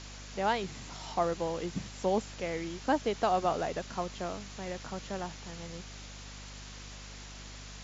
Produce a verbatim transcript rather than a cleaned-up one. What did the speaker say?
That one is horrible. It's so scary cause they talk about like the culture, like the culture last time and it's